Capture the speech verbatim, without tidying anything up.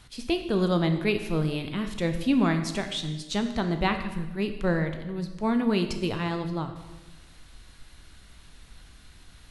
She thanked the little men gratefully, and after a few more instructions, jumped on the back of her great bird and was borne away to the Isle of Loth.